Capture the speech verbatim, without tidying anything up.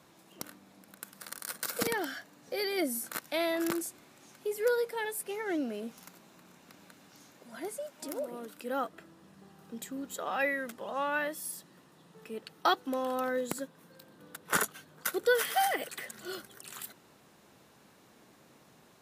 Yeah, it is. And he's really kind of scaring me. What is he doing? Mars, get up. I'm too tired, boss. Get up, Mars. What the heck?